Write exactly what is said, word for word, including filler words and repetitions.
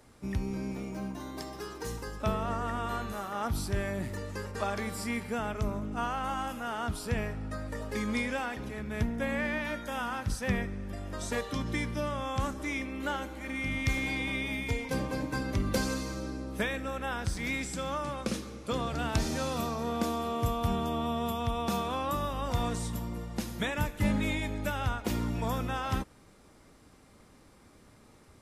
Άναψε, πάρει τσιγάρο, άναψε, τη μοίρα και με πέταξε σε τούτη δω την άκρη. Θέλω να ζήσω τώρα αλλιώς, μέρα και νύχτα μονάχα.